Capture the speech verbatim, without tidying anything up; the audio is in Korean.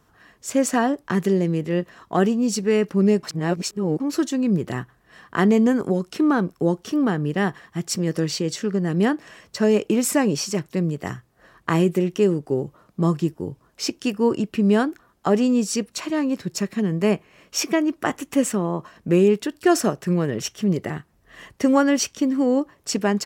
세 살 아들내미를 어린이집에 보내고 홍소 중입니다. 아내는 워킹맘, 워킹맘이라 아침 여덟 시에 출근하면 저의 일상이 시작됩니다. 아이들 깨우고 먹이고 씻기고 입히면 어린이집 차량이 도착하는데 시간이 빠듯해서 매일 쫓겨서 등원을 시킵니다. 등원을 시킨 후 집안